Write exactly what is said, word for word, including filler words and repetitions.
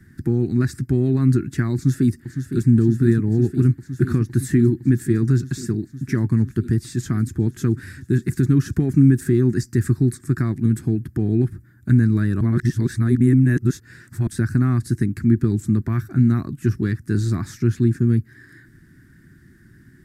The ball, unless the ball lands at Charlton's feet, there's nobody at all up with him, because the two midfielders are still jogging up the pitch to try and support. So there's, if there's no support from the midfield, it's difficult for Calvert-Lewin to hold the ball up and then lay it on. Just for the second half to think, can we build from the back? And that just worked disastrously for me.